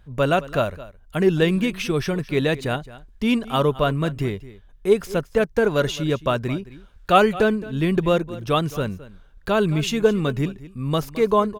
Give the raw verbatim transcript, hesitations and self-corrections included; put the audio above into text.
बलात्कार आणि लैंगिक शोषण केल्याच्या तीन आरोपांमध्ये एक सत्त्यात्तर वर्षीय पाद्री कार्लटन लिंडबर्ग जॉन्सन काल मिशिगनमधील मस्केगॉन